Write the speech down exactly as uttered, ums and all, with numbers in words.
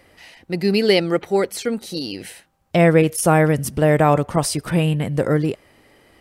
Megumi Lim reports from Kyiv. Air raid sirens blared out across Ukraine in the early